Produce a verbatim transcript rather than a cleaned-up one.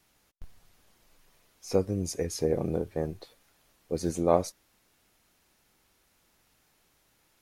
Southern's essay on the event was his last